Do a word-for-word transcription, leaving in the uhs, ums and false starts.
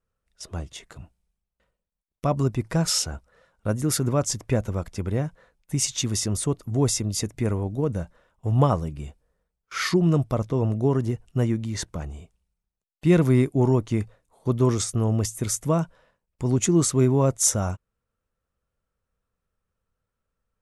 с мальчиком. Пабло Пикассо родился двадцать пятого октября тысяча восемьсот восемьдесят первого года в Малаге, шумном портовом городе на юге Испании. Первые уроки художественного мастерства получил у своего отца,